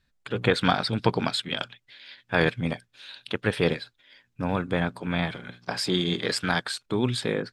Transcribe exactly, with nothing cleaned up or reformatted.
Creo que es más, un poco más viable. A ver, mira, ¿qué prefieres? ¿No volver a comer así snacks dulces